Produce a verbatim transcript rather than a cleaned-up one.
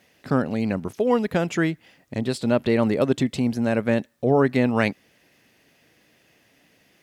currently number four in the country. And just an update on the other two teams in that event. Oregon ranked